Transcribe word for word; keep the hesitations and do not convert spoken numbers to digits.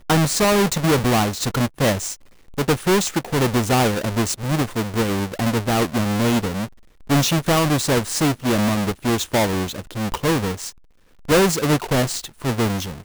I'm sorry to be obliged to confess that the first recorded desire of this beautiful, brave, and devout young maiden, when she found herself safely among the fierce followers of King Clovis, was a request for vengeance.